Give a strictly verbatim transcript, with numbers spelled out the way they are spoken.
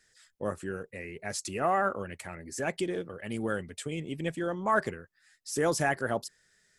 or if you're a S D R or an account executive or anywhere in between, even if you're a marketer, Sales Hacker helps